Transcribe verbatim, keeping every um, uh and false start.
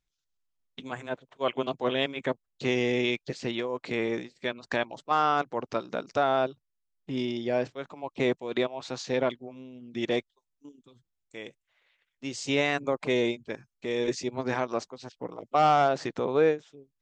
Imagínate tú alguna polémica que, qué sé yo, que, que nos caemos mal por tal, tal, tal, y ya después como que podríamos hacer algún directo juntos, que diciendo que, inte- que decimos dejar las cosas por la paz y todo eso.